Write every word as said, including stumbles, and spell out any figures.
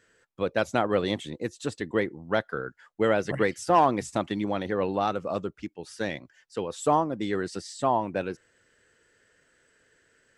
but that's not really interesting. It's just a great record, whereas a great song is something you want to hear a lot of other people sing. So a song of the year is a song that is